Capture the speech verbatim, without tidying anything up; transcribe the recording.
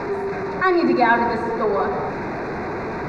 I need to get out of this store.